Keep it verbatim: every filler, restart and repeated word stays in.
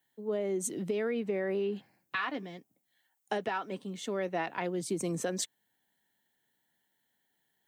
was very, very adamant about making sure that I was using sunscreen.